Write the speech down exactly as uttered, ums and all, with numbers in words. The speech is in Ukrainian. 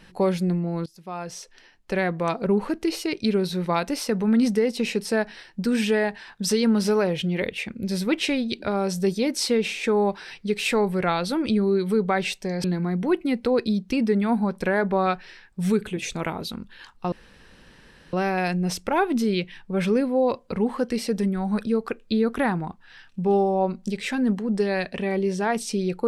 Кожному з вас треба рухатися і розвиватися, бо мені здається, що це дуже взаємозалежні речі. Зазвичай е, здається, що якщо ви разом і ви бачите майбутнє, то і йти до нього треба виключно разом. Але Але насправді важливо рухатися до нього і окремо. Бо якщо не буде реалізації якоїсь